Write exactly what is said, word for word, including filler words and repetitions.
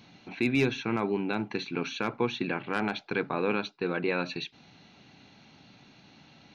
Anfibios son abundantes los sapos y las ranas trepadoras de variadas especies.